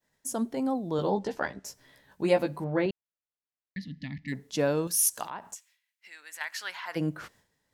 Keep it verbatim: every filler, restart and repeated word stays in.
something a little different. We have a great with Doctor Joe Scott, who is actually heading